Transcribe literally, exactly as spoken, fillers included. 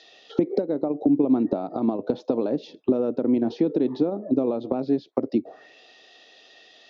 Aspecte que cal complementar amb el que estableix la determinació tretze de les bases particulars.